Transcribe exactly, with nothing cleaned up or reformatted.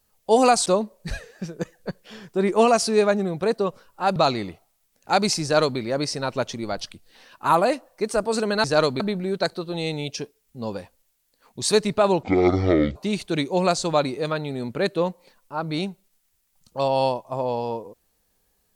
ohlas to, ktorí ohlasujú evanjelium preto, aby balili, aby si zarobili, aby si natlačili vačky. Ale keď sa pozrieme na zarobili Bibliu, tak toto nie je nič nové. U svätý Pavol karhal tých, ktorí ohlasovali evanjelium preto, aby o, o,